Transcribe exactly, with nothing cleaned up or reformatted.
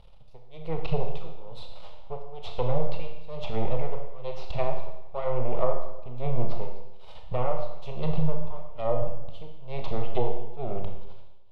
is an eager kit of tools with which the nineteenth century entered upon its task of acquiring the arts and conveniences now such an intimate part of human nature for food.